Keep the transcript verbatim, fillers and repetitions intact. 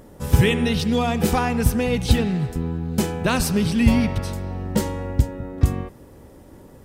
Find ich nur ein feines Mädchen, das mich liebt.